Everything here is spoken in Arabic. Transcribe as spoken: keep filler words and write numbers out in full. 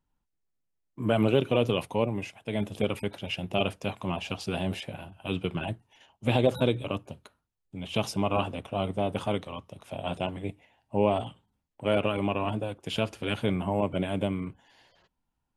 بقى من غير قراءة الأفكار، مش محتاج أنت تقرا فكرة عشان تعرف تحكم على الشخص ده هيمشي هيظبط معاك. وفي حاجات خارج إرادتك، إن الشخص مرة واحدة يكرهك، ده ده خارج إرادتك، فهتعمل إيه؟ هو غير رأيه مرة واحدة، اكتشفت في الآخر إن هو بني آدم